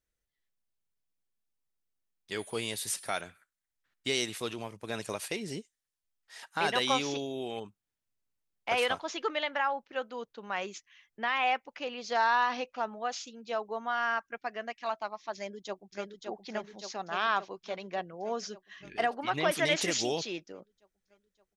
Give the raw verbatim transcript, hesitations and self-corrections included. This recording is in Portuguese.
Eu conheço esse cara. E aí, ele falou de uma propaganda que ela fez, e? Ah, Eu não daí consigo. o. Pode É, eu não falar. consigo me lembrar o produto, mas na época ele já reclamou assim de alguma propaganda que ela estava fazendo de algum produto que não funcionava, ou que era enganoso. Era alguma E nem, coisa nem nesse entregou. sentido.